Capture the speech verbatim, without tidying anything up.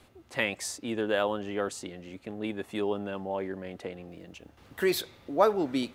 tanks, either the L N G or C N G. You can leave the fuel in them while you're maintaining the engine. Chris, what will be